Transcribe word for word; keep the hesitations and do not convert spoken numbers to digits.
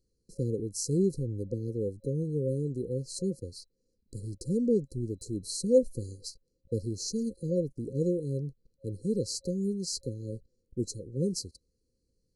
thought it would save him the bother of going around the Earth's surface, but he tumbled through the tube so fast that he shot out at the other end and hit a star in the sky, which at once exploded.